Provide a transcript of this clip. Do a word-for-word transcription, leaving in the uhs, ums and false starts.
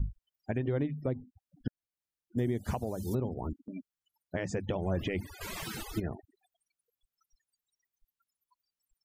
I didn't do any, like, maybe a couple, like, little ones. Like I said, don't let Jake, you know,